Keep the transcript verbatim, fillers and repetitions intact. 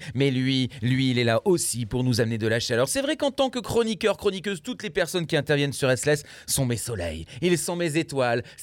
Mais lui, lui, il est là aussi pour nous amener de la chaleur. C'est vrai qu'en tant que chroniqueur, chroniqueuse, toutes les personnes qui interviennent sur S L S sont mes soleils. Ils sont mes étoiles.